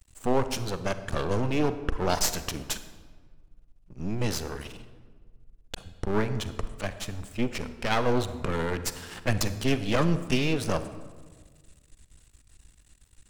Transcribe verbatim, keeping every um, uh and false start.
Fortunes of that colonial prostitute. Misery. To bring to perfection future gallows birds, and to give young thieves the